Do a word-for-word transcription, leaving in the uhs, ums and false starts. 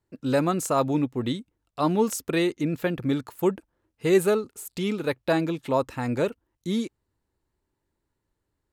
lemon ಸಾಬೂನು ಪುಡಿ, Amul spray infant milk food, Hazel steel rectangle cloth hanger, ಈ